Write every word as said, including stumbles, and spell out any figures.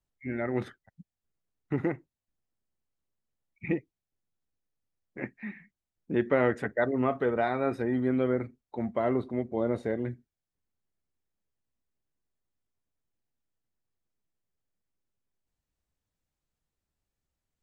en el árbol. Y para sacarle más pedradas, ahí viendo a ver con palos cómo poder hacerle.